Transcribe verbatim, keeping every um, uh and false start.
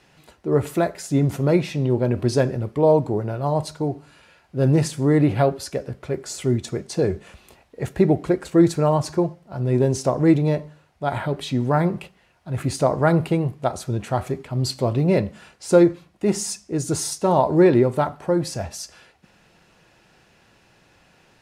that reflects the information you're going to present in a blog or in an article, then this really helps get the clicks through to it too. If people click through to an article and they then start reading it, that helps you rank. And if you start ranking, that's when the traffic comes flooding in. So this is the start really of that process.